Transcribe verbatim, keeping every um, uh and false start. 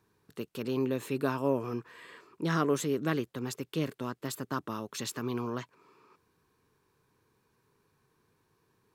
Tikkelin Le Figaroon ja halusi välittömästi kertoa tästä tapauksesta minulle.